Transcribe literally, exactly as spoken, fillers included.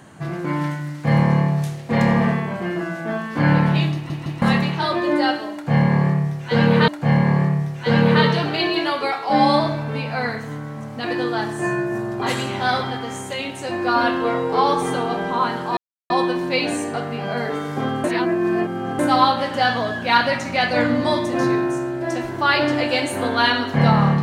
God were also upon all, all the face of the earth. Saw the devil gather together multitudes to fight against the Lamb of God.